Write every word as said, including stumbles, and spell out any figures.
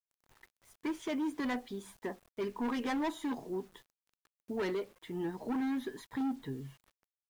Spécialiste de la piste, elle court également sur route, où elle est une rouleuse sprinteuse.